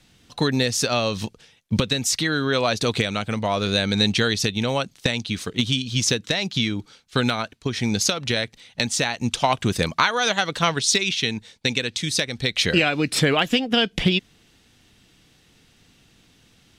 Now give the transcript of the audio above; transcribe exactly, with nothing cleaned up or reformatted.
awkwardness of, but then Scary realized, okay, I'm not going to bother them. And then Jerry said, you know what? Thank you for, he he said, thank you for not pushing the subject, and sat and talked with him. I'd rather have a conversation than get a two second picture. Yeah, I would too. I think that people,